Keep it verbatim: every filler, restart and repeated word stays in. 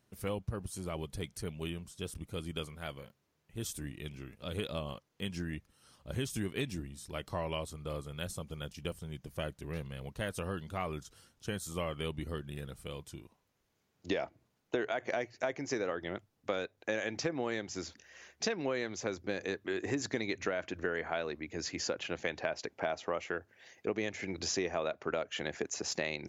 N F L purposes, I would take Tim Williams just because he doesn't have a history injury, a uh, injury, a history of injuries like Carl Lawson does, and that's something that you definitely need to factor in, man. When cats are hurt in college, chances are they'll be hurt in the N F L too. Yeah, there, I, I, I can see that argument, but and, and Tim Williams is Tim Williams has been it, it, he's going to get drafted very highly because he's such a fantastic pass rusher. It'll be interesting to see how that production, if it's sustained